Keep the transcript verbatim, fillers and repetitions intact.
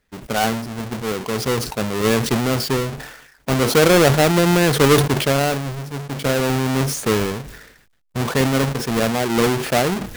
trance, ese tipo de cosas, cuando voy al gimnasio, cuando estoy relajándome, suelo escuchar, no sé si he escuchado un, este, un género que se llama lo-fi,